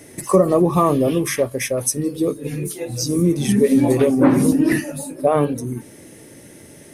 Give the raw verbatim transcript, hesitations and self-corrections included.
ikoranabuhanga n'ubushakashatsi nibyo byimirijwe imbere mu gihugu kandi